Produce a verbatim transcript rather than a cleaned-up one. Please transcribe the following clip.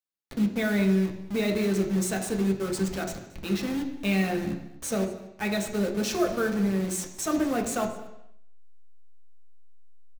comparing the ideas of necessity versus justification. And so I guess the, the short version is something like self